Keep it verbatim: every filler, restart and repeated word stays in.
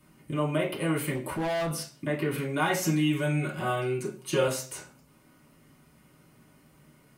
You know, make everything quads, make everything nice and even, and just